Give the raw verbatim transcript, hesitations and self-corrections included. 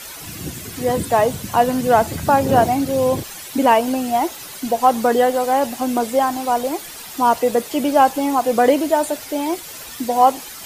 Yes guys, आज हम Jurassic park जा रहे हैं जो भिलाई में ही है। बहुत बढ़िया जगह है, बहुत मज़े आने वाले हैं। वहाँ पे बच्चे भी जाते हैं, वहाँ पे बड़े भी जा सकते हैं। बहुत